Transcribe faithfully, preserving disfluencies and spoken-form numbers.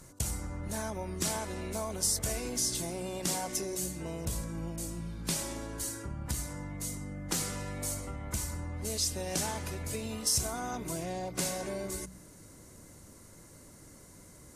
Now I'm riding on a space train out to the moon. Wish that I could be somewhere better.